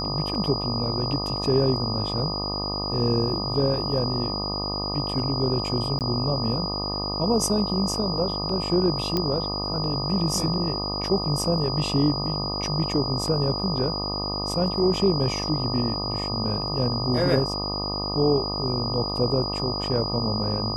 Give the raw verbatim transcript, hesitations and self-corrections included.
bütün toplumlarda gittikçe yaygınlaşan e, ve yani bir türlü böyle çözüm bulunamayan, ama sanki insanlarda şöyle bir şey var. Hani birisini çok insan ya bir şeyi bir- birçok insan yapınca sanki o şey meşru gibi düşünme. Yani bu Evet. biraz o e, noktada çok şey yapamama yani